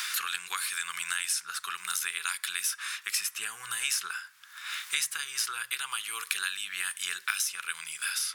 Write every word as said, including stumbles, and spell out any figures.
vuestro lenguaje denomináis las columnas de Heracles, existía una isla. Esta isla era mayor que la Libia y el Asia reunidas.